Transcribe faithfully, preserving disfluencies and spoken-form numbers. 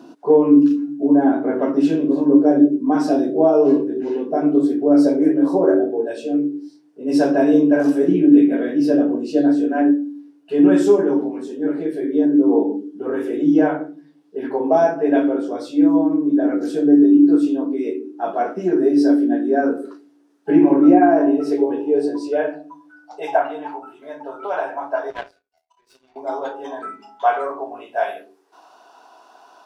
con una repartición y con un local más adecuado, donde por lo tanto se pueda servir mejor a la población en esa tarea intransferible que realiza la Policía Nacional, que no es solo, como el señor jefe bien lo, lo refería, el combate, la persuasión y la represión del delito, sino que a partir de esa finalidad primordial y de ese cometido esencial, es también el cumplimiento de todas las demás tareas que sin ninguna duda tienen valor comunitario.